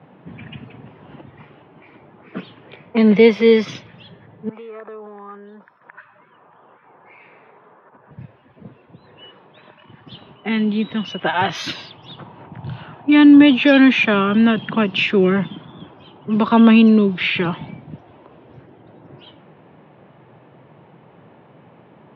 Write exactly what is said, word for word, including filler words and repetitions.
And this is the other one. And dito sa taas. Yan, medyo ano siya. I'm not quite sure. Baka mahinog siya.